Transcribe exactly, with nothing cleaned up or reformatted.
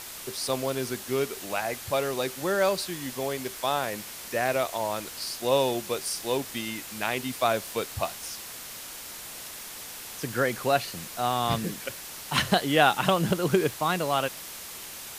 if someone is a good lag putter, like where else are you going to find data on slow but slopey ninety-five foot putts? It's a great question. Um, yeah, I don't know that we would find a lot of